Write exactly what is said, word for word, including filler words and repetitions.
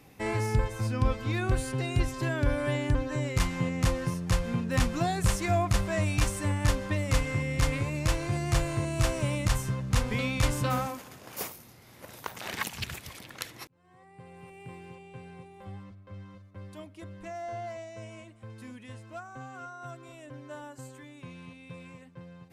So if you stay stirring this, then bless your face and bits. Peace off. Don't get paid to just vlog in the street.